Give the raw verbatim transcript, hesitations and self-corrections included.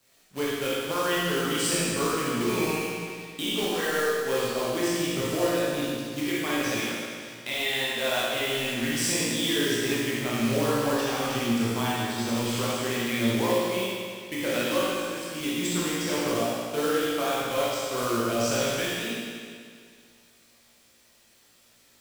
With the current or recent bourbon boom, Eagle Rare was a whiskey before that. You could find this anywhere. And uh, in recent years, it has become more and more challenging to find, which is the most frustrating thing in the world to me, because I love this whiskey. It used to retail for about thirty-five bucks for uh, seven fifty.